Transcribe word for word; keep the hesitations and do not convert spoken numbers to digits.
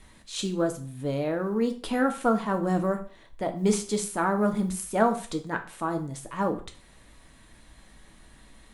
She was very careful, however, that Mister Sorrel himself did not find this out.